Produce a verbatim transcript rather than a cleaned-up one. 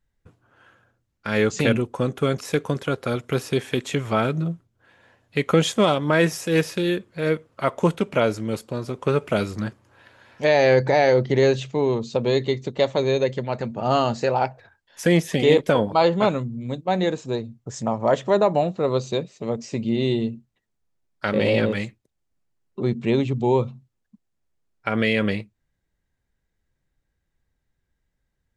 Aí eu quero Sim. o quanto antes ser contratado para ser efetivado e continuar. Mas esse é a curto prazo, meus planos a curto prazo, né? É, eu- é, eu queria, tipo, saber o que que tu quer fazer daqui a um tempão, sei lá. Sim, sim. Porque, pô, Então, mas, a- mano, muito maneiro isso daí. Por sinal, eu acho que vai dar bom pra você. Você vai conseguir amém, é, amém. o emprego de boa. Amém, amém.